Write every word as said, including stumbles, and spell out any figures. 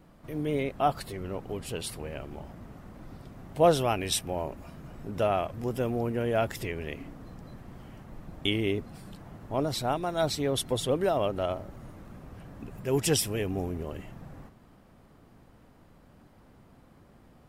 I mi aktivno učestvujemo. Pozvani smo da budemo u njoj aktivni. I ona sama nas je osposobljava da, da učestvujemo u njoj.